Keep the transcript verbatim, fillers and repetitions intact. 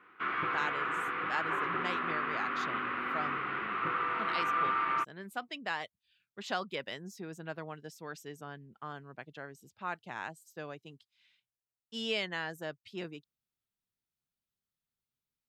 That is that is a nightmare reaction from an ice cold person, and something that Rochelle Gibbons, who is another one of the sources on on Rebecca Jarvis's podcast. So I think Ian, as a P O V